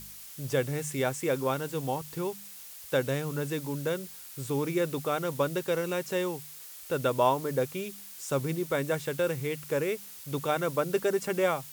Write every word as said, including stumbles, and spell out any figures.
जॾहिं सियासी अॻवान जो मौतु थियो, तॾहिं हुन जे गुंडनि ज़ोरीअ दुकान बंदि करण लाइ चयो, त दॿाउ में ॾकी सभिनी पंहिंजा शटर हेठि करे दुकान बंदि करे छॾिया।